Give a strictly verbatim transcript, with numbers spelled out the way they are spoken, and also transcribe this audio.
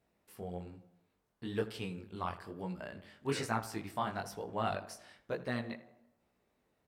form looking like a woman, which yeah. is absolutely fine. That's what works. But then